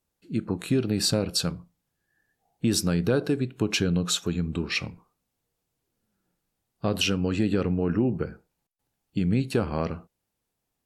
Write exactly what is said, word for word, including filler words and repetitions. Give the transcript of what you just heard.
і покірний серцем, і знайдете відпочинок своїм душам. Адже моє ярмо любе, і мій тягар